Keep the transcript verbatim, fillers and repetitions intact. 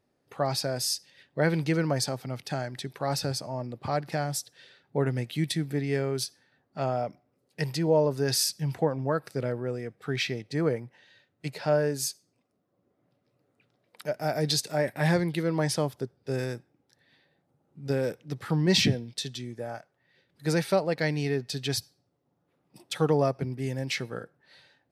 process, or I haven't given myself enough time to process on the podcast or to make YouTube videos uh, and do all of this important work that I really appreciate doing, because I, I just I, I haven't given myself the the the the permission to do that, because I felt like I needed to just turtle up and be an introvert.